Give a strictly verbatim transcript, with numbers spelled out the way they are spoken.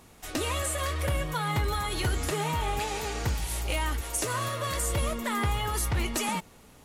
Не закрывай мою дверь, я снова слетаю с петель.